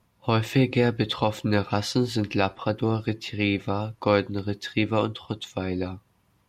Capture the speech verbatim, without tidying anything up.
Häufiger betroffene Rassen sind Labrador Retriever, Golden Retriever und Rottweiler.